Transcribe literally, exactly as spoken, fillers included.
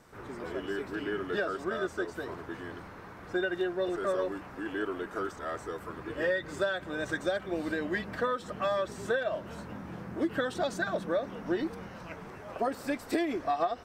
We, li we literally yes, cursed read ourselves from the beginning. Say that again, Brother said, Colonel. So we, we literally cursed ourselves from the beginning. Exactly. That's exactly what we did. We cursed ourselves. We cursed ourselves, bro. Read. Verse sixteen. Uh-huh.